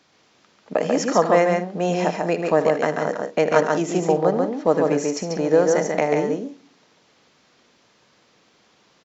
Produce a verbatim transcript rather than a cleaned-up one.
But his comment may have made for an, an, an uneasy moment for the visiting leaders and ally.